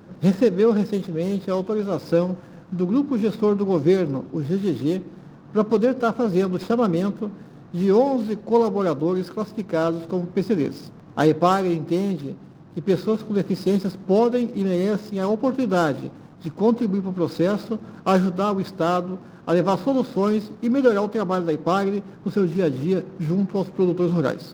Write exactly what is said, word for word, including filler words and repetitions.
recebeu recentemente a autorização do Grupo Gestor do Governo, o G G G, para poder estar fazendo o chamamento de onze colaboradores classificados como P C Ds. A EPAGRE entende que pessoas com deficiências podem e merecem a oportunidade de contribuir para o processo, ajudar o Estado a levar soluções e melhorar o trabalho da EPAGRE no seu dia a dia junto aos produtores rurais.